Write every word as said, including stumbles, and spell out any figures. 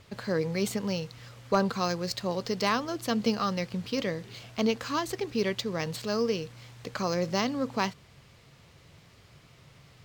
occurring recently. One caller was told to download something on their computer, and it caused the computer to run slowly. The caller then requested